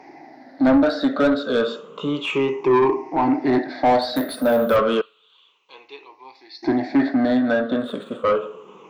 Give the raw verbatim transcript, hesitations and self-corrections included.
Number sequence is T three two one eight four six nine W and date of birth is twenty-fifth May nineteen sixty-five.